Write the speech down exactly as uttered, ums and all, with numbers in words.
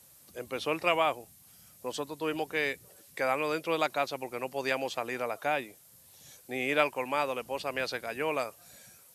empezó el trabajo, nosotros tuvimos que quedarnos dentro de la casa porque no podíamos salir a la calle, ni ir al colmado. La esposa mía se cayó, la,